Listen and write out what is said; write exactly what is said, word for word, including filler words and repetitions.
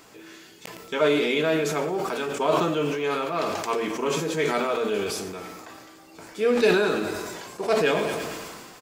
제가 이 에이 나인을 사고 가장 좋았던 점 중에 하나가 바로 이 브러쉬 세척이 가능하다는 점이었습니다. 끼울 때는 똑같아요.